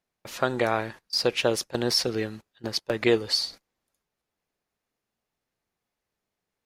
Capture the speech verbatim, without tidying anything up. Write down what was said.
Fungi such as "Penicillium" and "Aspergillus".